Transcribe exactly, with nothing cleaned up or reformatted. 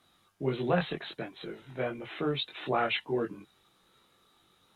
was less expensive than the first Flash Gordon.